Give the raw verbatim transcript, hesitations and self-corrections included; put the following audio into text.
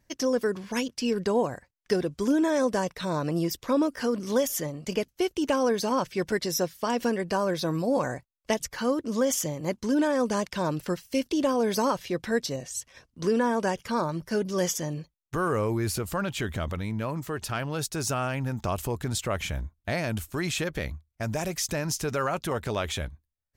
It delivered right to your door. Go to Blue Nile dot com and use promo code LISTEN to get fifty dollars off your purchase of five hundred dollars or more. That's code LISTEN at Blue Nile dot com for fifty dollars off your purchase. Blue Nile dot com, code LISTEN. Burrow is a furniture company known for timeless design and thoughtful construction, and free shipping, and that extends to their outdoor collection.